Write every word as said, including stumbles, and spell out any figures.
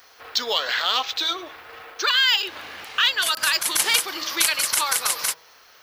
Do I have to? Drive! I know a guy who'll pay for these Regalis cargoes.